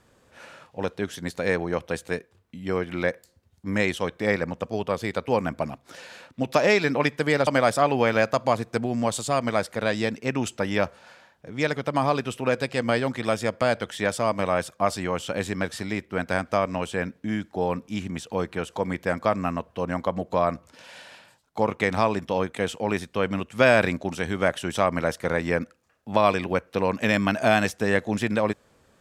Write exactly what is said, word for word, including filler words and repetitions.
Olette yksi niistä E U-johtajista, joille May soitti eilen, mutta puhutaan siitä tuonnempana. Mutta eilen olitte vielä saamelaisalueilla ja tapasitte muun muassa saamelaiskäräjien edustajia. Vieläkö tämä hallitus tulee tekemään jonkinlaisia päätöksiä saamelaisasioissa, esimerkiksi liittyen tähän taannoiseen Y K:n ihmisoikeuskomitean kannanottoon, jonka mukaan korkein hallinto-oikeus olisi toiminut väärin, kun se hyväksyi saamelaiskäräjien vaaliluetteloon enemmän äänestäjiä kuin sinne oli